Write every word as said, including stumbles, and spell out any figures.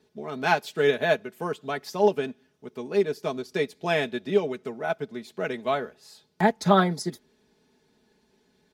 More on that straight ahead. But first, Mike Sullivan with the latest on the state's plan to deal with the rapidly spreading virus. At times, it